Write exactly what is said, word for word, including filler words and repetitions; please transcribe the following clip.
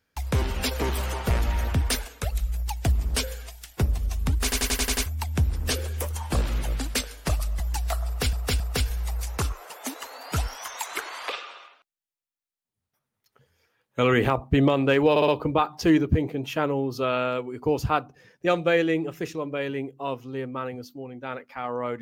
Very happy Monday. Welcome back to the Pink Un Channels. Uh, we, of course, had the unveiling, official unveiling of Liam Manning this morning down at Carrow Road.